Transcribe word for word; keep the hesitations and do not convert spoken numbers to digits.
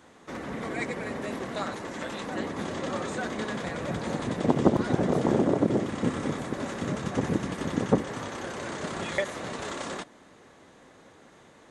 Non è che me ne intendo tanto, però sa che le merda.